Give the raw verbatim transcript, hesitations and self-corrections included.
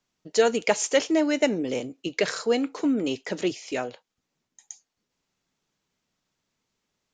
Symudodd i Gastell Newydd Emlyn i gychwyn cwmni cyfreithiol.